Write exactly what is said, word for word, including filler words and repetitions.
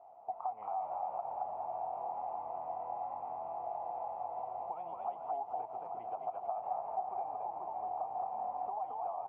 おかげがこれに対抗すべく作り出された国連国技館ストライダー